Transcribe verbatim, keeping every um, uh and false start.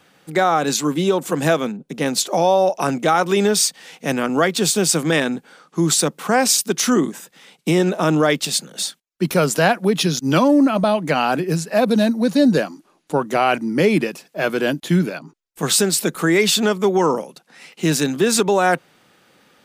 God is revealed from heaven against all ungodliness and unrighteousness of men who suppress the truth in unrighteousness. Because that which is known about God is evident within them, for God made it evident to them. For since the creation of the world, His invisible attributes